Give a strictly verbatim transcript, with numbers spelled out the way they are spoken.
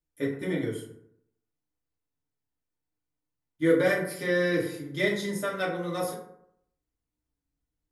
Etti mi diyorsun? Diyor ben e, genç insanlar bunu nasıl